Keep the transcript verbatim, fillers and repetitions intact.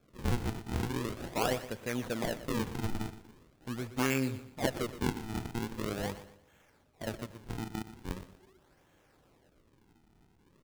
life, the things that might be, and just being also also